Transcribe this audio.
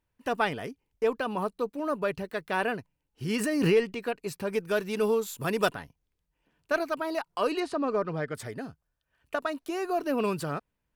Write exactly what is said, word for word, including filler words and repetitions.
तपाईँलाई एउटा महत्त्वपूर्ण बैठकका कारण हिजै रेल टिकट स्थगित गरिदिनुहोस् भनी बताएँ, तर तपाईँले अहिलेसम्म गर्नुभएको छैन। तपाईँ के गर्दै हुनुहुन्छ, हँ?